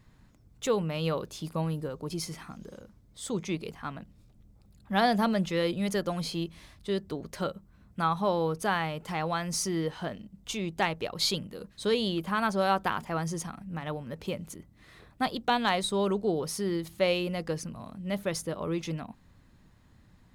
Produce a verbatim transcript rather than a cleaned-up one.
就没有提供一个国际市场的数据给他们。然而他们觉得因为这个东西就是独特，然后在台湾是很具代表性的，所以他那时候要打台湾市场，买了我们的片子。那一般来说，如果我是非那个什么 Netflix 的 Original，